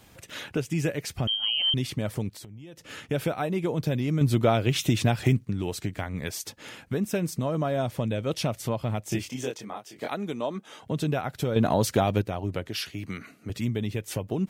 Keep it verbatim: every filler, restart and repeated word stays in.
dass diese Expansion nicht mehr funktioniert, ja für einige Unternehmen sogar richtig nach hinten losgegangen ist. Vinzenz Neumeier von der Wirtschaftswoche hat sich dieser Thematik angenommen und in der aktuellen Ausgabe darüber geschrieben. Mit ihm bin ich jetzt verbunden.